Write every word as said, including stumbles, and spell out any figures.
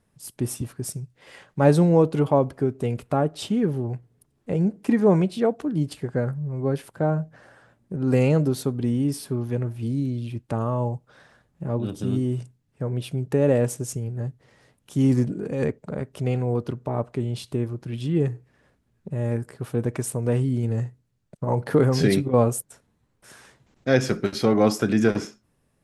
específico, assim. Mas um outro hobby que eu tenho que tá ativo é incrivelmente geopolítica, cara. Eu gosto de ficar lendo sobre isso, vendo vídeo e tal. É algo Uhum. que realmente me interessa, assim, né? Que é, é que nem no outro papo que a gente teve outro dia, é, que eu falei da questão da R I, né? É algo que eu realmente Sim. gosto. É, se a pessoa gosta ali de